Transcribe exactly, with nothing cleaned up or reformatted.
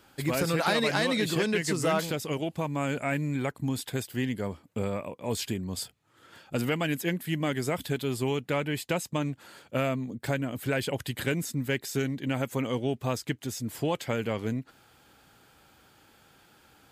Da gibt es ja nun einige, einige nur, Gründe zu gewünscht, sagen, dass Europa mal einen Lackmustest weniger äh, ausstehen muss. Also wenn man jetzt irgendwie mal gesagt hätte, so dadurch, dass man ähm, keine, vielleicht auch die Grenzen weg sind innerhalb von Europas, gibt es einen Vorteil darin.